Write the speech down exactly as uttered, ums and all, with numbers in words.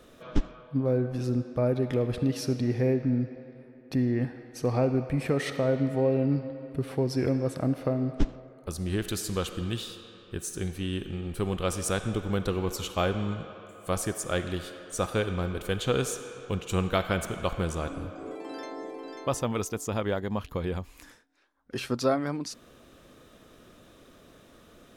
Weil wir sind beide, glaube ich, nicht so die Helden, die so halbe Bücher schreiben wollen, bevor sie irgendwas anfangen. Also mir hilft es zum Beispiel nicht, jetzt irgendwie ein fünfunddreißig-Seiten-Dokument darüber zu schreiben, was jetzt eigentlich Sache in meinem Adventure ist und schon gar keins mit noch mehr Seiten. Was haben wir das letzte halbe Jahr gemacht, Kolja? Ich würde sagen, wir haben uns